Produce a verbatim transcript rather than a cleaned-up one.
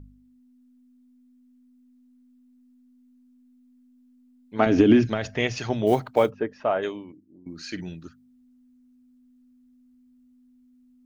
Mas eles, mas tem esse rumor que pode ser que saia o, o segundo.